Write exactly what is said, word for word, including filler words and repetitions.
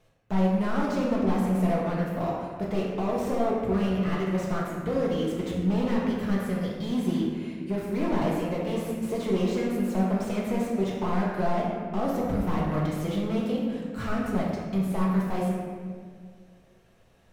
By acknowledging the blessings that are wonderful, but they also bring added responsibilities, which may not be constantly easy, you're realizing that these situations and circumstances, which are good, also provide more decision-making, conflict, and sacrifice